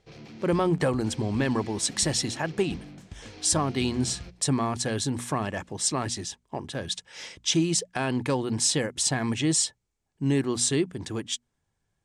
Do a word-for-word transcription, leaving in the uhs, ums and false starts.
But among Dolan's more memorable successes had been sardines, tomatoes and fried apple slices on toast, cheese and golden syrup sandwiches, noodle soup into which